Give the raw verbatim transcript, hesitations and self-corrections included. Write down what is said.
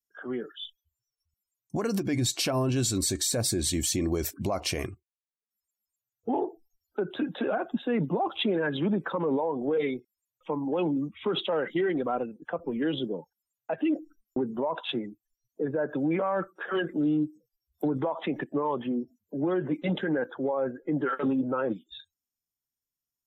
careers. What are the biggest challenges and successes you've seen with blockchain? Well, to, to, I have to say blockchain has really come a long way from when we first started hearing about it a couple of years ago. I think with blockchain is that we are currently, with blockchain technology, where the internet was in the early nineties.